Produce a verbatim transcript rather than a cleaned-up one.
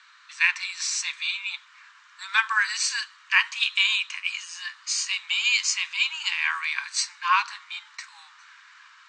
that is civilian. Remember, this ninety-eight is semi civilian area. It's not meant to